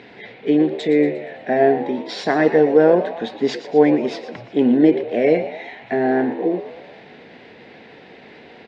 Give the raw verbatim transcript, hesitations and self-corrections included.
into um, the cyber world, because this coin is in mid-air. Um,